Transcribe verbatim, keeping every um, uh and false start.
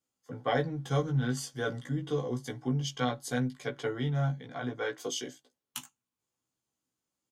Von beiden Terminals werden Güter aus dem Bundesstaat Saint Catharina in alle Welt verschifft.